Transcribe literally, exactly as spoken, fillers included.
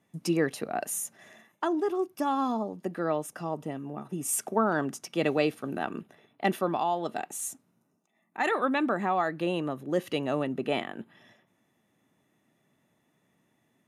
dear to us. A little doll, the girls called him while he squirmed to get away from them, and from all of us. I don't remember how our game of lifting Owen began.